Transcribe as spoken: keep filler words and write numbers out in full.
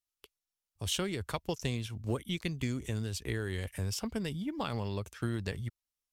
I'll show you a couple of things, what you can do in this area, and it's something that you might want to look through that you